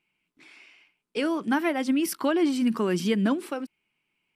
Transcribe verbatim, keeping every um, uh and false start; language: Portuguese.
Eu, na verdade, a minha escolha de ginecologia não foi